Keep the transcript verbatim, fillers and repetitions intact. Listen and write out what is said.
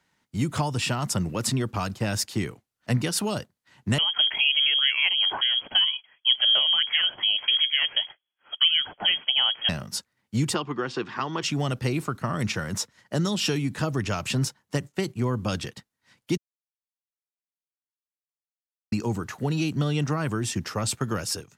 You call the shots on what's in your podcast queue. And guess what? Now- You tell Progressive how much you want to pay for car insurance, and they'll show you coverage options that fit your budget. Get the over twenty-eight million drivers who trust Progressive.